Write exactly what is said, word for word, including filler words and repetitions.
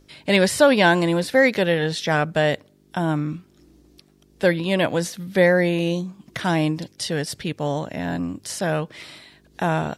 And he was so young, and he was very good at his job, but um, the unit was very kind to his people. And so uh,